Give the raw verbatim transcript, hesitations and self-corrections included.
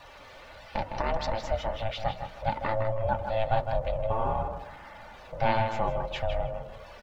At times I suspect that I will not be able to be more there for my children.